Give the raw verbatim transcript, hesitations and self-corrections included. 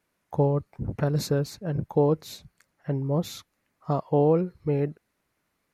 Court palaces and courts and mosques are all made